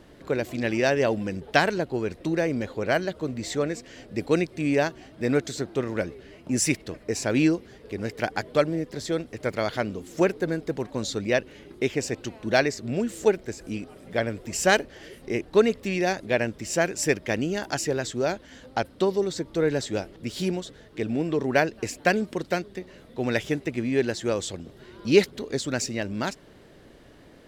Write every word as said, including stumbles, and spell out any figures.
con la finalidad de aumentar la cobertura y mejorar las condiciones de conectividad de nuestro sector rural. Insisto, es sabido que nuestra actual administración está trabajando fuertemente por consolidar ejes estructurales muy fuertes y garantizar eh, conectividad, garantizar cercanía hacia la ciudad a todos los sectores de la ciudad. Dijimos que el mundo rural es tan importante como la gente que vive en la ciudad de Osorno, y esto es una señal más